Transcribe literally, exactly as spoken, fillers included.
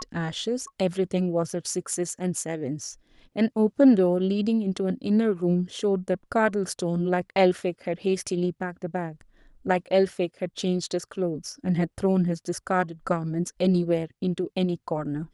ashes, everything was at sixes and sevens. An open door leading into an inner room showed that Cardlestone, like Elphick, had hastily packed the bag. Like Elphick, had changed his clothes and had thrown his discarded garments anywhere into any corner.